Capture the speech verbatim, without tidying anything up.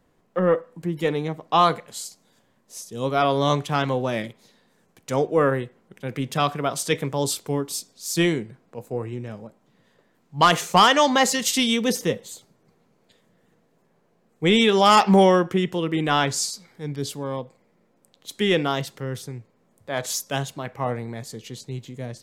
er, beginning of August. Still got a long time away. But don't worry, we're going to be talking about Stick and Ball Sports soon, before you know it. My final message to you is this. We need a lot more people to be nice in this world. Just be a nice person. That's that's my parting message. Just need you guys